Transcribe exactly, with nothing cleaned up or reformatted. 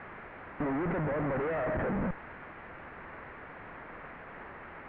ये तो बहुत बढ़िया ऑप्शन है।